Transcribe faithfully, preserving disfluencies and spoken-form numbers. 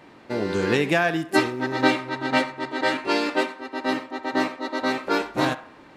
De l'égalité.